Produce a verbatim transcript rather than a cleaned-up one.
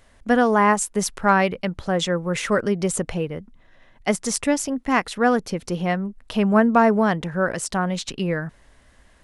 But alas, this pride and pleasure were shortly dissipated, as distressing facts relative to him came one by one to her astonished ear.